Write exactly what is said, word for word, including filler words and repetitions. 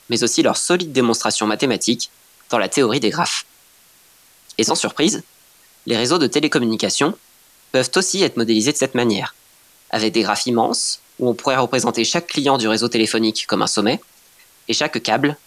mais aussi leurs solides démonstrations mathématiques dans la théorie des graphes. Et sans surprise, les réseaux de télécommunications peuvent aussi être modélisés de cette manière, avec des graphes immenses où on pourrait représenter chaque client du réseau téléphonique comme un sommet et chaque câble